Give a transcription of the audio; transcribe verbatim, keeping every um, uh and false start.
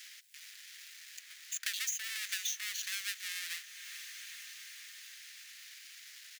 Скажи самое большое слово в мире.